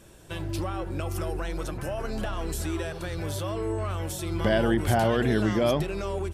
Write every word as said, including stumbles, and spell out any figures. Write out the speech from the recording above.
Battery powered, here we go.